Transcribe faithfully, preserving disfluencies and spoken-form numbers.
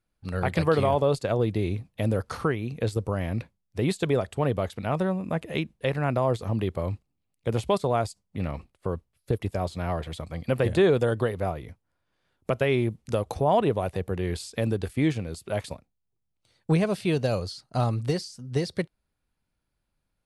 Nerd I converted like all those to L E D, and they're Cree is the brand. They used to be like twenty bucks, but now they're like eight, eight or nine dollars at Home Depot. They're supposed to last, you know, for fifty thousand hours or something. And if they yeah. do, they're a great value. But they, the quality of light they produce and the diffusion is excellent. We have a few of those. Um, this, this,